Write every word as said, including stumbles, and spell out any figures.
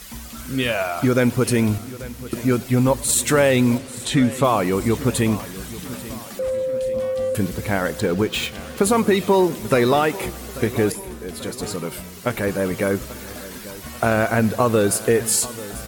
Yeah. You're then putting, you're you're not straying too far. You're you're putting into the character, which for some people they like because it's just a sort of okay, there we go, uh, and others it's